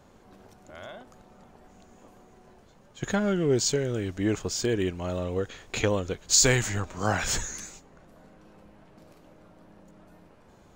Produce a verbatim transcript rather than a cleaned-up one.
Chicago is certainly a beautiful city in my line of work. Killing it. Save your breath.